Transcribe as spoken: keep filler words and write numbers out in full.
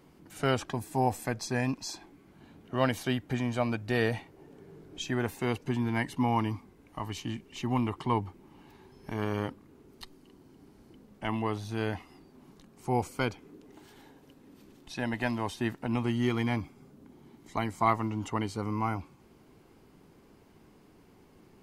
First club four fed since. There were only three pigeons on the day. She were the first pigeon the next morning. Obviously, she won the club uh, and was uh, fourth fed. Same again though, Steve, another yearling hen, flying five hundred and twenty-seven mile.